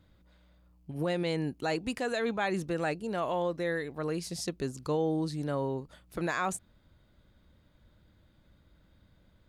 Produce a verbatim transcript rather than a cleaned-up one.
women, like, because everybody's been like, you know, oh, their relationship is goals, you know, from the outside.